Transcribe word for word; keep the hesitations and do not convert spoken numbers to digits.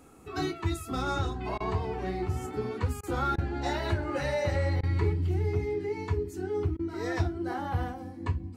Make me smile always through the sun and rain. You came into my yeah. life.